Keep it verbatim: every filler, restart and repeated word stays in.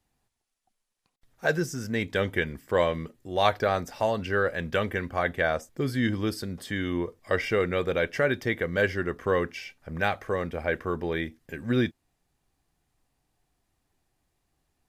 Hi, this is Nate Duncan from Locked On's Hollinger and Duncan podcast. Those of you who listen to our show know that I try to take a measured approach. I'm not prone to hyperbole. It really